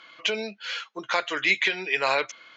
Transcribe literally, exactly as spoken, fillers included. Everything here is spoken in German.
und Katholiken innerhalb